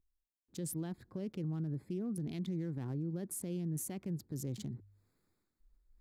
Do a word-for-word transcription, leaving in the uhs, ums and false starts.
Just left click in one of the fields and enter your value, let's say in the seconds position.